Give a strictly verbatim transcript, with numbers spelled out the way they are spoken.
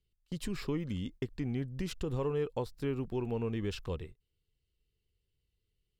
কিছু শৈলী একটি নির্দিষ্ট ধরনের অস্ত্রের উপর মনোনিবেশ করে।